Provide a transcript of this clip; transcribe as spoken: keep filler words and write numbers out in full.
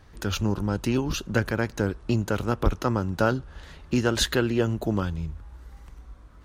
actes normatius de caràcter interdepartamental i dels que li encomanin.